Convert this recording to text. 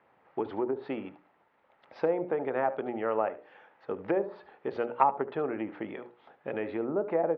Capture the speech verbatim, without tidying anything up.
was with a seed. Same thing can happen in your life. So this is an opportunity for you. And as you look at it